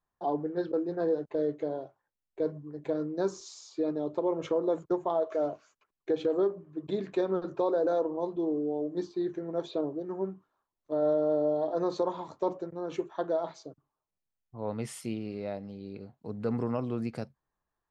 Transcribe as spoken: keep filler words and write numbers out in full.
او بالنسبه لنا ك ك ك- كناس، يعني يعتبر مش هقول لك دفعه، ك كشباب جيل كامل طالع، لا رونالدو وميسي في منافسه ما بينهم. فانا صراحه اخترت ان انا اشوف حاجه احسن. هو ميسي يعني قدام رونالدو دي كانت